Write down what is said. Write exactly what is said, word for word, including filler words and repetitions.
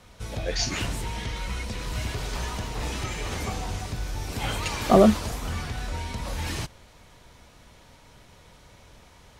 Nice. Follow.